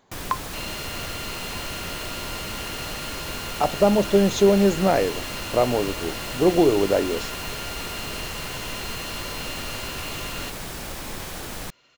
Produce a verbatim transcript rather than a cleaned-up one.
А потому что ничего не знает про музыку, другую выдаешь.